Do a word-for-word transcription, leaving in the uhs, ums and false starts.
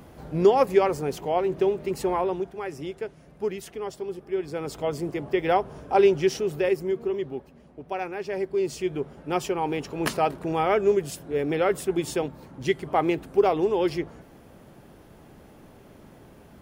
nove horas na escola, então tem que ser uma aula muito mais rica, por isso que nós estamos priorizando as escolas em tempo integral, além disso os dez mil Chromebook. O Paraná já é reconhecido nacionalmente como um estado com maior número de, é, melhor distribuição de equipamento por aluno, hoje